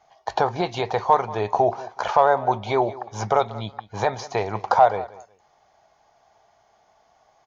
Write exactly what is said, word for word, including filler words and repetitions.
Kto wiedzie te hordy ku krwawemu dziełu zbrodni, zemsty lub kary?